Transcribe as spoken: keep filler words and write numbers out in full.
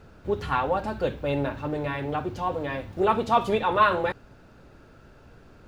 กูถามว่าถ้าเกิดเป็นอ่ะทำยังไงมึงรับผิดชอบยังไงมึงรับผิดชอบชีวิตอาม่ามึงไหม